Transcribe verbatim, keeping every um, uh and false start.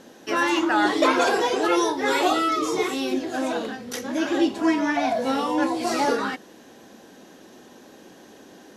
Little legs and uh, they could be twin rats.